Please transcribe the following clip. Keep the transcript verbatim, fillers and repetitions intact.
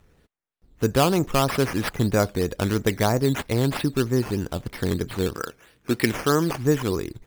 The donning process is conducted under the guidance and supervision of a trained observer, who confirms visually